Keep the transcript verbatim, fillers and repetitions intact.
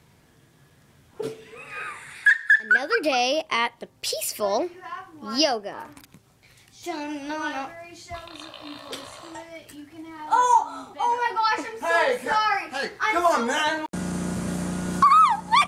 Another day at the Peaceful Yoga. Oh, oh my gosh, I'm so hey, sorry. Hey, I'm come so on, man. Oh, look